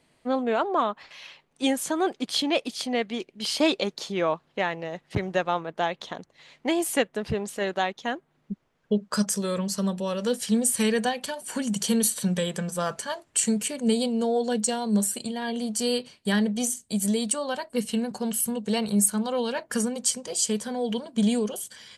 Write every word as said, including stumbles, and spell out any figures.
Anılmıyor ama insanın içine içine bir, bir şey ekiyor yani film devam ederken. Ne hissettin film seyrederken? Çok katılıyorum sana bu arada. Filmi seyrederken full diken üstündeydim zaten. Çünkü neyin ne olacağı, nasıl ilerleyeceği, yani biz izleyici olarak ve filmin konusunu bilen insanlar olarak kızın içinde şeytan olduğunu biliyoruz.